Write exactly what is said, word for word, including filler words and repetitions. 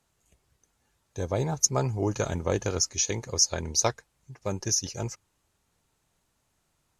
Der Weihnachtsmann holte ein weiteres Geschenk aus seinem Sack und wandte sich an Frau.